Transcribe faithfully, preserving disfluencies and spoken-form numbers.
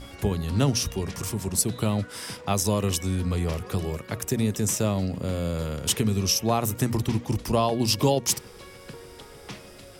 Ponha não expor, por favor, o seu cão às horas de maior calor. Há que terem atenção uh, às queimaduras solares, a temperatura corporal, os golpes de